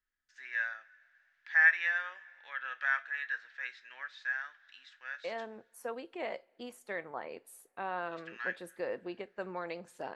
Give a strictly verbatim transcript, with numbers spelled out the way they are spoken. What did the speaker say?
The uh, patio or the balcony, does it face north, south, east, west? Um, so we get eastern lights, um, Eastern which light. is good. We get the morning sun.